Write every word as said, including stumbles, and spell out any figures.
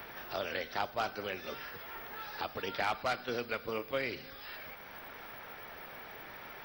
அவர்களை காப்பாற்ற வேண்டும். அப்படி காப்பாற்றுகின்ற பொறுப்பை